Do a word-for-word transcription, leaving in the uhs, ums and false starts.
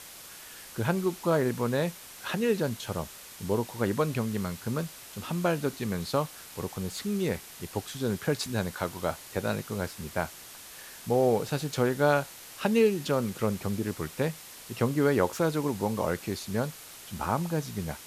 그 한국과 일본의 한일전처럼 모로코가 이번 경기만큼은 좀 한 발 더 뛰면서 모로코는 승리의 이 복수전을 펼친다는 각오가 대단할 것 같습니다. 뭐 사실 저희가 한일전 그런 경기를 볼 때 이 경기 외에 역사적으로 무언가 얽혀 있으면 좀 마음가짐이나